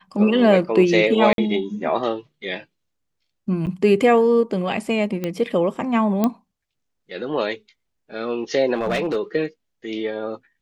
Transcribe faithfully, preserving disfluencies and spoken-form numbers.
Có nghĩa còn là mấy con tùy xe theo quay thì nhỏ hơn. Dạ. ừ, tùy theo từng loại xe thì chiết khấu nó khác nhau đúng không? Dạ đúng rồi. Ờ, xe nào mà bán được á thì ờ,